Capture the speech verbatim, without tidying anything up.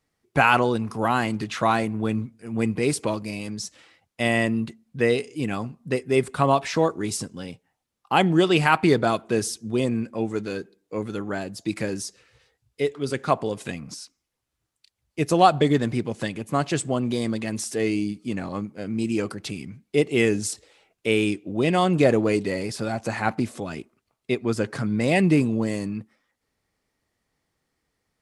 battle and grind to try and win and win baseball games. And they, you know, they, they've come up short recently. I'm really happy about this win over the, over the Reds because it was a couple of things. It's a lot bigger than people think. It's not just one game against a, you know, a, a mediocre team. It is a win on getaway day. So that's a happy flight. It was a commanding win